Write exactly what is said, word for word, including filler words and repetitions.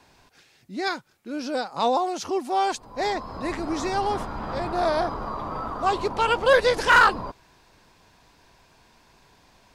Ja, dus uh, hou alles goed vast, hè? Denk aan mezelf en uh, laat je paraplu niet gaan!